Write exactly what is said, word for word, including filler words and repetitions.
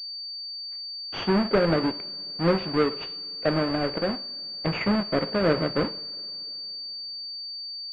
Si un que el marit no és lleig com un altre, això importa de debò?